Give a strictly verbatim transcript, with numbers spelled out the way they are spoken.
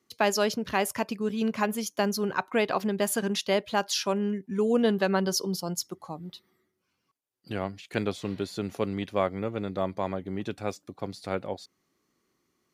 bei solchen Preiskategorien kann sich dann so ein Upgrade auf einen besseren Stellplatz schon lohnen, wenn man das umsonst bekommt. Ja, ich kenne das so ein bisschen von Mietwagen, ne? Wenn du da ein paar Mal gemietet hast, bekommst du halt auch